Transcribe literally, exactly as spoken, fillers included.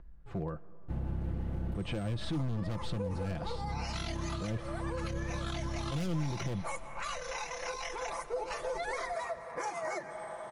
for, which I assume means up someone's ass, right? And then the kid